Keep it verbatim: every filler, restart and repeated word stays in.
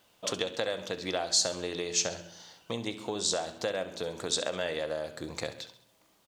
hogy a teremtett világ szemlélése mindig hozzá teremtőnkhöz emelje lelkünket.